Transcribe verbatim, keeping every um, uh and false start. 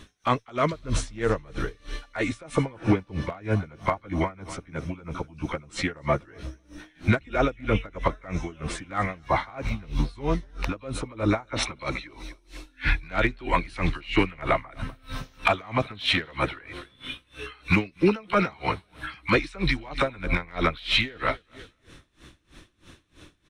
Ang alamat ng Sierra Madre ay isa sa mga kwentong bayan na nagpapaliwanag sa pinagmulan ng kabundukan ng Sierra Madre. Nakilala bilang tagapagtanggol ng silangang bahagi ng Luzon laban sa malalakas na bagyo. Narito ang isang versyon ng alamat. Alamat ng Sierra Madre. Noong unang panahon, may isang diwata na nagngangalang Sierra.